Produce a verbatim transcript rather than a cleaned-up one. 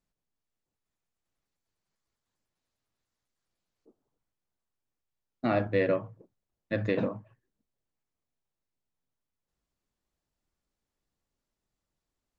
No, è vero, è vero.